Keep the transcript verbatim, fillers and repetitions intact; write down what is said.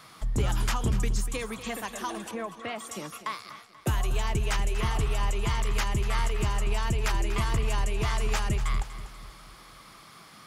There, all them bitches scary cats, I call them Carol Baskins. Ah. Yaddy yaddy yaddy yaddy yaddy yaddy yaddy yaddy yaddy yaddy yaddy yaddy yaddy yaddy yaddy.